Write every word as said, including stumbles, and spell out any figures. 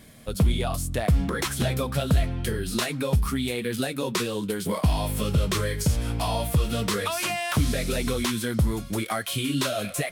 We all stack bricks, Lego collectors, Lego creators, Lego builders. We're all for the bricks, all for the bricks. Oh yeah! Quebec Lego user group, we are Key Lug Tech.